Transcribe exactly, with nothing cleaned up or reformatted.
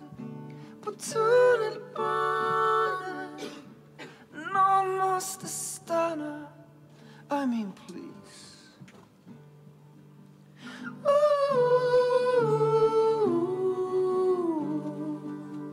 Potuli pane, no måste stanna. I mean please. Ooh.